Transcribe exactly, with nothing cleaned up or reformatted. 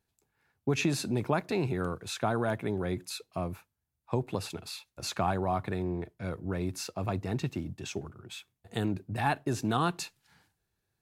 What she's neglecting here is skyrocketing rates of hopelessness, skyrocketing uh, rates of identity disorders. And that is not